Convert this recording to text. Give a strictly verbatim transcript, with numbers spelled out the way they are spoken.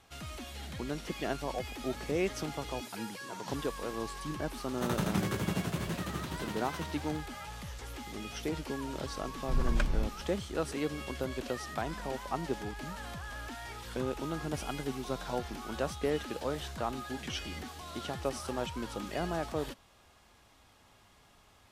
Und dann tippt ihr einfach auf OK zum Verkauf anbieten. Da bekommt ihr auf eure Steam-App so eine, ähm, so eine Benachrichtigung, so eine Bestätigung als Anfrage. Dann äh, bestätigt ihr das eben und dann wird das beim Kauf angeboten. Äh, und dann können das andere User kaufen. Und das Geld wird euch dann gut geschrieben. Ich habe das zum Beispiel mit so einem Erlenmeyer-Coil